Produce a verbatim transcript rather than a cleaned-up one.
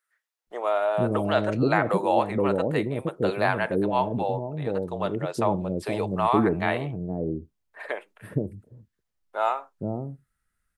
Nhưng mà Nhưng đúng là thích mà đúng là làm đồ thích gỗ làm thì đồ rất là thích gỗ thì thiệt, đúng là nhưng thích mình thiệt, tự nếu làm mình ra được tự cái làm ra món được cái bồ món yêu thích bồ của mà mình yêu thích rồi của sau mình mình rồi sử sau dụng mình nó sử hàng dụng nó ngày. hàng ngày. Đó. Đó.